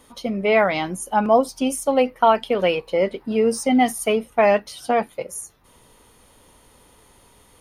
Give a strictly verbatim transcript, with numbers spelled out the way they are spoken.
invariants are most easily calculated using a Seifert surface.